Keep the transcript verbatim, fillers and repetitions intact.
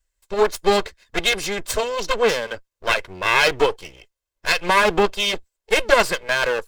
sportsbook that gives you tools to win like MyBookie. At MyBookie, it doesn't matter if